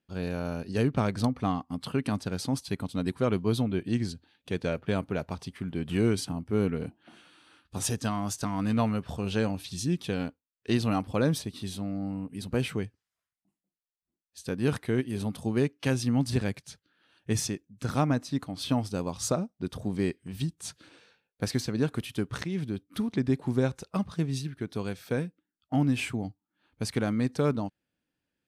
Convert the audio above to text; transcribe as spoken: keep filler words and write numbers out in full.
Et heu, il y a eu par exemple un un truc intéressant, c'était quand on a découvert le boson de Higgs, qui a été appelé un peu la particule de Dieu. C'est un peu le enfin c'était un c'était un énorme projet en physique, heu, et ils ont eu un problème, c'est qu'ils ont ils ont pas échoué. C'est-à-dire qu'ils ont trouvé quasiment direct. Et c'est dramatique en science d'avoir ça, de trouver vite, parce que ça veut dire que tu te prives de toutes les découvertes imprévisibles que tu aurais fait en échouant. Parce que la méthode en